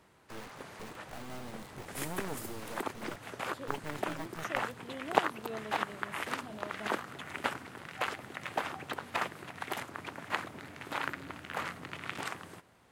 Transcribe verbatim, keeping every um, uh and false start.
Anlamadım. Bunu mu özlüyoruz aslında? Çocukluğunu özlüyor olabilirsin. Hani oradan.